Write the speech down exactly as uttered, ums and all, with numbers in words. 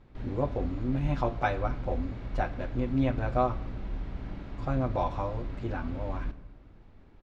หรือว่าผมไม่ให้เขาไปวะผมจัดแบบเงียบๆแล้วก็ค่อยมาบอกเขาทีหลังว่าวะ